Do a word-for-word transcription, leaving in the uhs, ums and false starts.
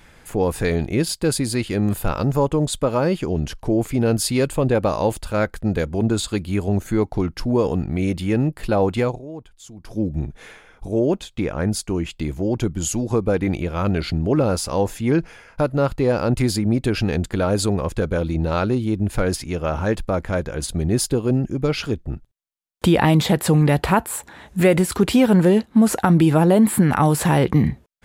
Vorfällen ist, dass sie sich im Verantwortungsbereich und kofinanziert von der Beauftragten der Bundesregierung für Kultur und Medien, Claudia Roth, zutrugen. Roth, die einst durch devote Besuche bei den iranischen Mullahs auffiel, hat nach der antisemitischen Entgleisung auf der Berlinale jedenfalls ihre Haltbarkeit als Ministerin überschritten. Die Einschätzung der Taz: Wer diskutieren will, muss Ambivalenzen aushalten.